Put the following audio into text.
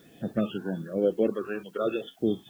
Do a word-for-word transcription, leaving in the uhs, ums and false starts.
naše zemlje. Ovo je borba za jednu građansku,